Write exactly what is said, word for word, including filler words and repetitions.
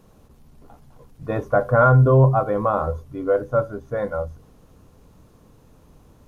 Destacando además diversas escenas